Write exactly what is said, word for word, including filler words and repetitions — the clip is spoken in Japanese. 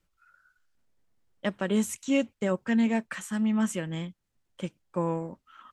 やっぱレスキューってお金がかさみますよね、結構。